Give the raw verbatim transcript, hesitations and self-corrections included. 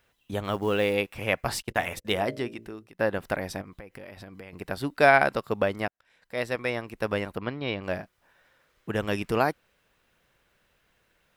yang nggak boleh kayak pas kita S D aja gitu, kita daftar S M P ke S M P yang kita suka atau ke banyak ke S M P yang kita banyak temennya, ya nggak, udah nggak gitu lagi.